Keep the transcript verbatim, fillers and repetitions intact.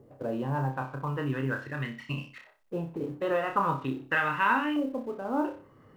la traían a la casa con delivery básicamente. Este, pero era como que trabajaba en el computador